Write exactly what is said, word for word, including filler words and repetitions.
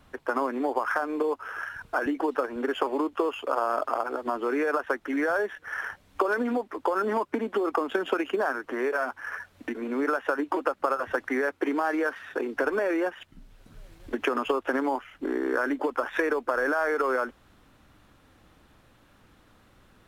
esta, ¿no? Venimos bajando alícuotas de ingresos brutos a, a la mayoría de las actividades con el mismo con el mismo espíritu del consenso original, que era disminuir las alícuotas para las actividades primarias e intermedias. De hecho, nosotros tenemos eh, alícuota cero para el agro,